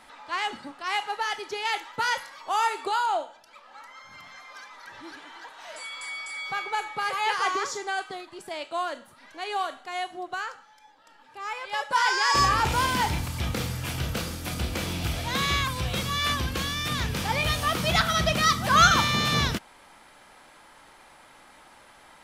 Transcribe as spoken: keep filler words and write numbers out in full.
Kaya, kaya pa ba, Ate Jayan? Pass or go? Pag mag-pass ka, additional thirty seconds. Ngayon, kaya mo ba? Kaya, kaya pa ba? Yan, laban! Una! Una! Una! Galingan mo ang pinakamatigas! Go!